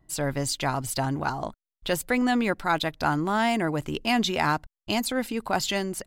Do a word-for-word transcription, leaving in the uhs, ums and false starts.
service jobs done well. Just bring them your project online or with the Angie app, answer a few questions,